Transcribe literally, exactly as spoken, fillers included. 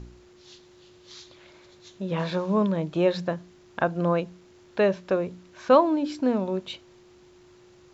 Я живу надежда одной тестовый солнечный луч.